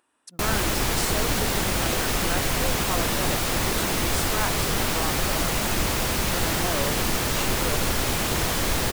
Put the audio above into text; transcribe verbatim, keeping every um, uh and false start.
Burns so quickly later drastically apologetic for losing these scraps in the wrong way. But I know she will.